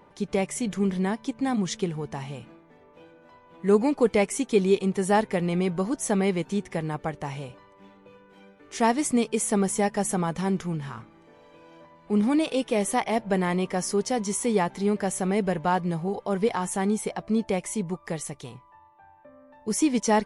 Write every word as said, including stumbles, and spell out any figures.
कि टैक्सी ढूंढना कितना मुश्किल होता है। लोगों को टैक्सी के लिए इंतजार करने में बहुत समय व्यतीत करना पड़ता है। ट्रैविस ने इस समस्या का समाधान ढूंढा। उन्होंने एक ऐसा ऐप बनाने का सोचा जिससे यात्रियों का समय बर्बाद न हो और वे आसानी से अपनी टैक्सी बुक कर सकें। उसी विचार